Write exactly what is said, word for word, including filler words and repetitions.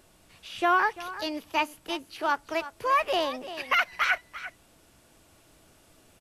Shark-infested chocolate pudding.